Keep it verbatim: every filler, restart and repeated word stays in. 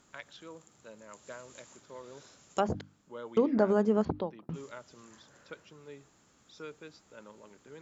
тут до Владивостока.